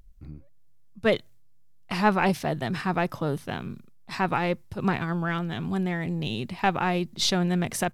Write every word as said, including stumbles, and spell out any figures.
Mm-hmm. But have I fed them? Have I clothed them? Have I put my arm around them when they're in need? Have I shown them acceptance